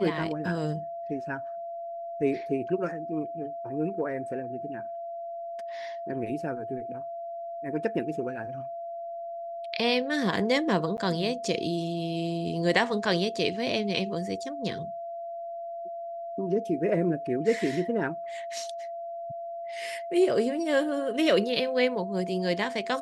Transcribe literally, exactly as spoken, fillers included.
quay lại, quay lại. Ừ. Thì sao? Thì thì lúc đó em, phản ứng của em sẽ là như thế nào? Em nghĩ sao về cái việc đó? Em có chấp nhận cái sự quay lại đó không? Em á hả, nếu mà vẫn còn giá trị, người đó vẫn còn giá trị với em thì em vẫn sẽ chấp nhận. Giá trị với em là kiểu giá trị như thế nào? Ví dụ giống như ví dụ như em quen một người thì người đó phải có